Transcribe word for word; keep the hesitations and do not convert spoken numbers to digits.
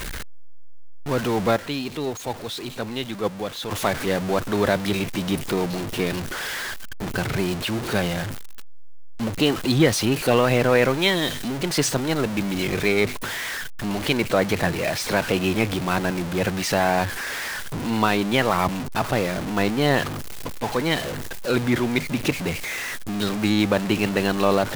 Waduh, berarti itu fokus itemnya juga buat survive ya, buat durability gitu mungkin. Ngeri juga ya. Mungkin iya sih, kalau hero-heronya mungkin sistemnya lebih mirip. Mungkin itu aja kali ya, strateginya gimana nih biar bisa mainnya lam apa ya, mainnya pokoknya lebih rumit dikit deh dibandingin dengan Lola